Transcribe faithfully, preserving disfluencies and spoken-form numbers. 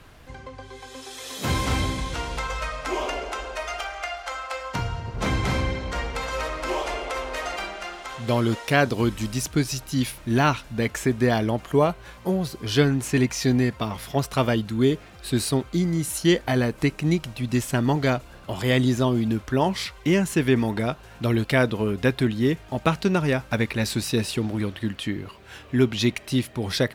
Dans le cadre du dispositif L'Art d'accéder à l'emploi, onze jeunes sélectionnés par France Travail Douai se sont initiés à la technique du dessin manga en réalisant une planche et un C V manga dans le cadre d'ateliers en partenariat avec l'association Brouillon de Culture. L'objectif pour chaque